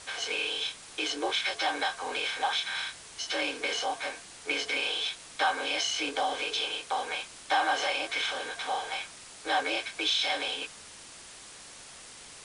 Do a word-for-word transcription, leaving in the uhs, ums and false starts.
Zie, is muszka tam na kuliflasz. Stoim bez okien, bez drzwi. Tam jest si dol widzieli pomy. Tam zajęty film twolny. Na miek piszemy.